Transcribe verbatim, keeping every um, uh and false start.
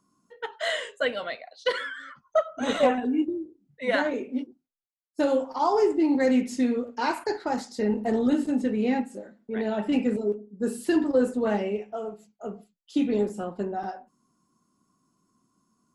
It's like, oh my gosh. Yeah. Yeah. Right. So always being ready to ask a question and listen to the answer, you right. know, I think is a, the simplest way of, of keeping yourself in that